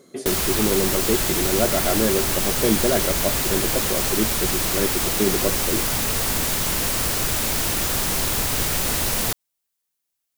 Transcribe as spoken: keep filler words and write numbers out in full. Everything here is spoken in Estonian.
kui sinul on tal testiga neil väga hea meel võtta hotell Telegraph vastu nende koduaasta tippu, siis valitsuse tüüli portfelli.